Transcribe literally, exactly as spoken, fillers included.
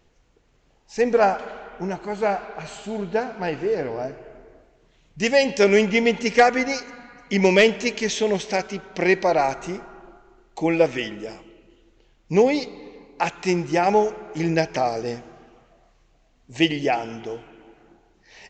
Sembra una cosa assurda, ma è vero, eh? Diventano indimenticabili i momenti che sono stati preparati con la veglia. Noi attendiamo il Natale, vegliando.